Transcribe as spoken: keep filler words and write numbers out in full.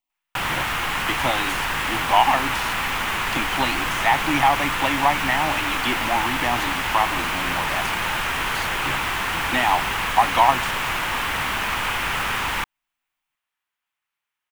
because your guards can play exactly how they play right now, and you get more rebounds and you probably win more basketball games. Yeah. Now, our guards